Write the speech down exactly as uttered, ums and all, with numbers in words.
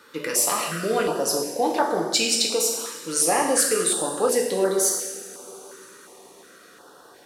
harmônicas ou contrapontísticas usadas pelos compositores